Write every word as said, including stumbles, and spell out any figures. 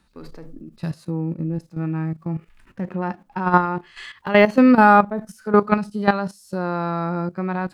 spousta času investovaná jako takhle. A, ale já jsem uh, pak shodou okolností dělala s uh, kamarádkou